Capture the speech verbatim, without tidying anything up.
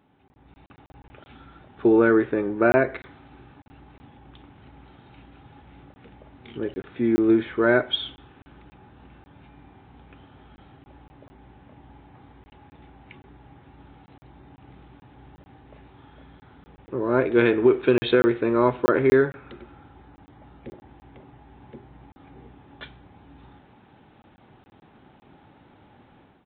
Pull everything back. Make a few loose wraps. Alright, go ahead and whip finish everything off right here.